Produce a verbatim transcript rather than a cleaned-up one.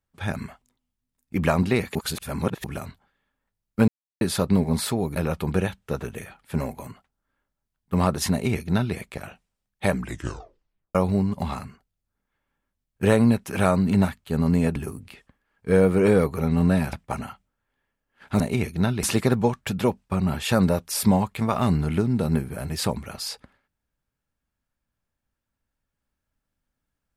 hem. Ibland lekte också svämmade skolan. Men det är så att någon såg eller att de berättade det för någon. De hade sina egna lekar. Hemliga. Bara hon och han. Regnet rann i nacken och nedlugg. Över ögonen och näparna. Hans egna lekar slickade bort dropparna, kände att smaken var annorlunda nu än i somras.